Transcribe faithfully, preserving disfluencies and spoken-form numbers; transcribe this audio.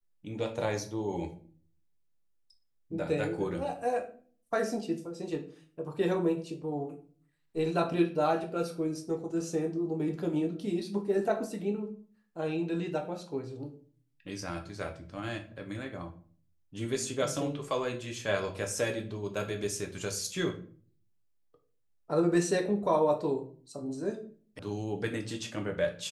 indo atrás do, da, da Entendo. cura. É, é, faz sentido, faz sentido. É porque realmente, tipo, ele dá prioridade para as coisas que estão acontecendo no meio do caminho do que isso, porque ele está conseguindo ainda lidar com as coisas, né? Exato, exato. Então é, é bem legal. De investigação, tu Entendo. falou aí de Sherlock, a série do, da B B C, tu já assistiu? A da B B C é com qual ator? Sabe me dizer? Do Benedict Cumberbatch.